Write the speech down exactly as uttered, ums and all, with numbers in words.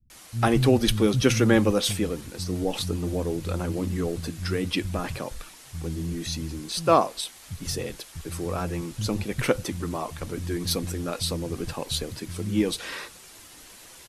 And he told his players, just remember this feeling, it's the worst in the world, and I want you all to dredge it back up when the new season starts, he said, before adding some kind of cryptic remark about doing something that summer that would hurt Celtic for years.